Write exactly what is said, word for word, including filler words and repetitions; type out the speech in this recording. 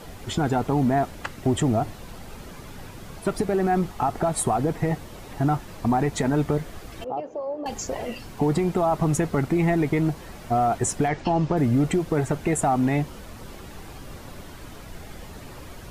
पूछना चाहता हूँ, मैं पूछूंगा। सबसे पहले मैम आपका स्वागत है है ना हमारे चैनल पर। Thank you so much sir. Coaching तो आप हमसे पढ़ती हैं, लेकिन आ, इस प्लेटफॉर्म पर यूट्यूब पर सबके सामने